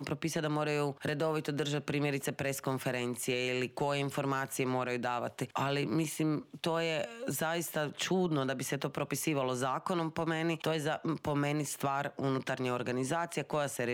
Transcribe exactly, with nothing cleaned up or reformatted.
propisati da moraju redovito držati primjerice pres konferencije ili koje informacije moraju davati. Ali mislim, to je zaista čudno da bi se to propisivalo zakonom po meni. To je za, po meni stvar unutarnje organizacije koja se